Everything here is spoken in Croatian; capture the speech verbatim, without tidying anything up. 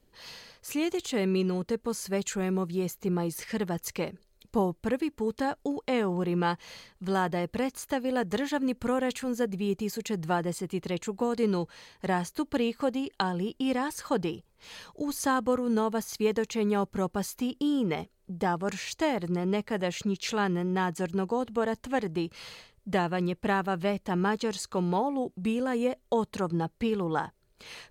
Sljedeće minute posvećujemo vijestima iz Hrvatske. Po prvi puta u eurima vlada je predstavila državni proračun za dvije tisuće dvadeset treću godinu. Rastu prihodi, ali i rashodi. U Saboru nova svjedočenja o propasti I N E. Davor Štern, nekadašnji član nadzornog odbora, tvrdi: davanje prava veta mađarskom molu bila je otrovna pilula.